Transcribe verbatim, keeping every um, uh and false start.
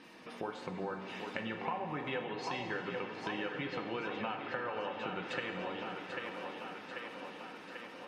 supports the board, and you'll probably be able to see here that the, the piece of wood is not parallel to the table.